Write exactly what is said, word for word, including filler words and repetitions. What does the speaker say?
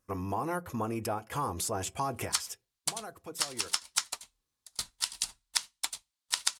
Go to monarchmoney.com slash podcast. Monarch puts all your...